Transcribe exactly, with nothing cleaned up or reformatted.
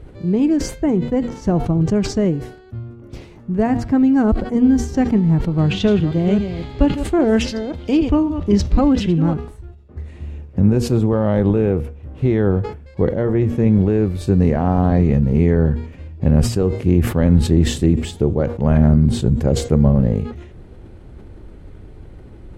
made us think that cell phones are safe. That's coming up in the second half of our show today, but first, April is Poetry Month. And this is where I live, here, where everything lives in the eye and ear, and a silky frenzy steeps the wetlands in testimony.